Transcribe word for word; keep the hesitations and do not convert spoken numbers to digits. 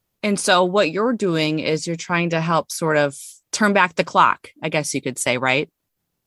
And so what you're doing is you're trying to help sort of turn back the clock, I guess you could say, right?